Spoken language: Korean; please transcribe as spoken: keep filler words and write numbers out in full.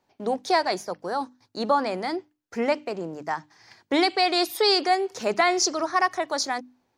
노키아가 있었고요. 이번에는 블랙베리입니다. 블랙베리 수익은 계단식으로 하락할 것이라는